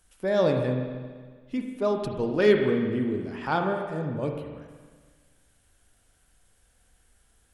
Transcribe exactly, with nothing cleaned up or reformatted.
Failing him, he fell to belaboring me with a hammer and monkey wrench.